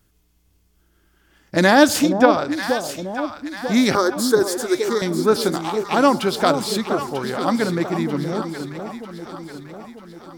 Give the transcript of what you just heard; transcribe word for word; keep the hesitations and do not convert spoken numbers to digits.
And as he does, Ehud says to the king, listen, I, I don't just got a secret for you. I'm going to make it even more.